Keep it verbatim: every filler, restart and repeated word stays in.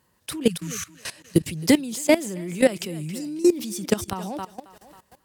tous les douze. Depuis deux mille seize, le lieu accueille huit mille visiteurs par an.